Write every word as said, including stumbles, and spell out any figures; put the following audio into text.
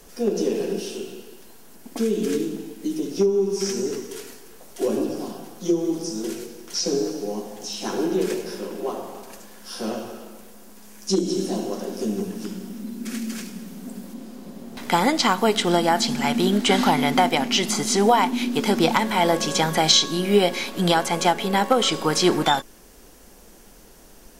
各界人士对于一个优质文化、优质生活强烈的渴望和尽起在我的一个努力。感恩茶会除了邀请来宾、捐款人代表致辞之外，也特别安排了即将在十一月应邀参加 Pina Bausch 国际舞蹈